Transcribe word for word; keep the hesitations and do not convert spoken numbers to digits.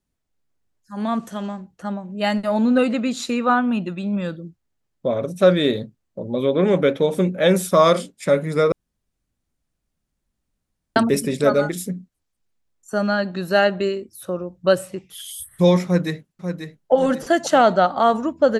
Tamam tamam tamam. Yani onun öyle bir şeyi var mıydı bilmiyordum. Vardı tabii. Olmaz olur mu? Beethoven en sağır şarkıcılardan, Tamam, bestecilerden sana, birisi. sana güzel bir soru. Basit. Sor hadi. Hadi. Orta Çağ'da Avrupa'da